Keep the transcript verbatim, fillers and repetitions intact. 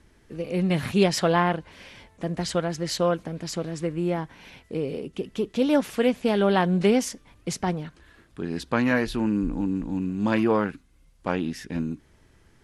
de energía solar, tantas horas de sol, tantas horas de día. Eh, ¿qué, qué, ¿Qué le ofrece al holandés España? Pues España es un, un, un mayor país en